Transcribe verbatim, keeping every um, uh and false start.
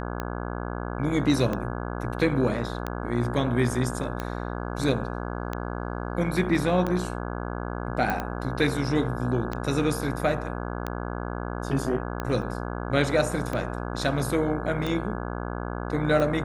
num episódio. Tipo, tem bués. E quando vês isto, por exemplo, um dos episódios, pá, tu tens o jogo de luta. Estás a ver o Street Fighter? Sim, sim. Pronto, vais jogar Street Fighter. Chama-se o amigo, teu melhor amigo.